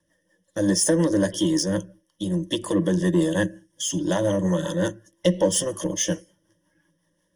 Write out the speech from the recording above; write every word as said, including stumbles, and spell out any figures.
All'esterno della chiesa, in un piccolo belvedere, sull'ala romana, è posta una croce.